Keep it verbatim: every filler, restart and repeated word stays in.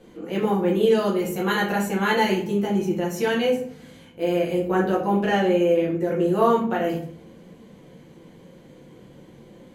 Hemos venido de semana tras semana de distintas licitaciones eh, en cuanto a compra de, de hormigón para